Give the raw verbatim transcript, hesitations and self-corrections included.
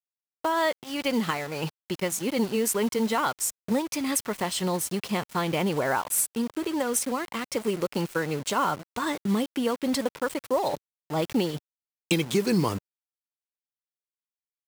But you didn't hire me because you didn't use LinkedIn Jobs. LinkedIn has professionals you can't find anywhere else, including those who aren't actively looking for a new job, but might be open to the perfect role, like me. In a given month,